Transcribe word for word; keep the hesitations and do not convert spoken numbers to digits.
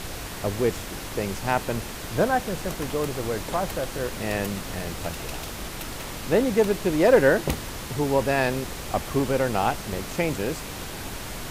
of which things happen. Then I can simply go to the word processor and, and punch it out. Then you give it to the editor, who will then approve it or not, make changes.